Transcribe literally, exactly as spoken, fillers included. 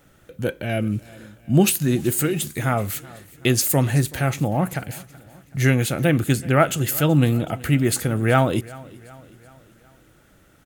that um, most of the, the footage that they have is from his personal archive during a certain time, because they're actually filming a previous kind of reality.